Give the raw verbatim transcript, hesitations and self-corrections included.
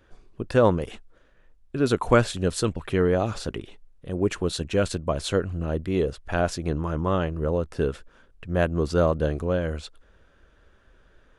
But tell me, it is a question of simple curiosity, and which was suggested by certain ideas passing in my mind relative to Mademoiselle Danglars.